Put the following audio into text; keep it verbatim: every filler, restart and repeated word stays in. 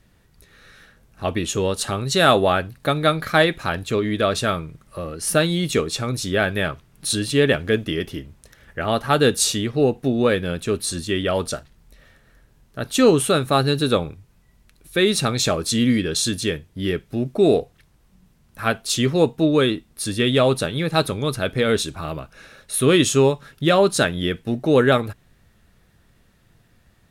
好比说长假完刚刚开盘就遇到像呃三一九枪击案那样直接两根跌停，然后它的期货部位呢就直接腰斩。那就算发生这种非常小几率的事件，也不过它期货部位直接腰斩，因为它总共才配 百分之二十 嘛，所以说腰斩也不过让它